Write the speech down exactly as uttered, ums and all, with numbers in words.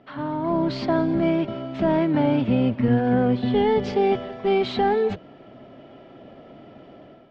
好想你在每一个日期里选择